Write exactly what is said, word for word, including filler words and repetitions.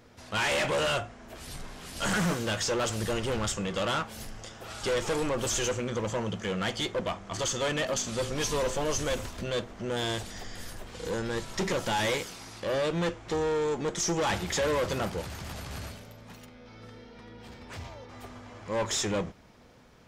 Άι από εδώ! Εντάξει, αλλάζουμε την κανονική μας φωνή τώρα. Και φεύγουμε από το σχιζοφρενή δολοφόνο με το πριονάκι. Όπα, αυτός εδώ είναι ο σχιζοφρενής δολοφόνος με, με, με, με τι κρατάει, ε, με το, με το σουβλάκι, ξέρω εγώ τι να πω. Ω ξυλο.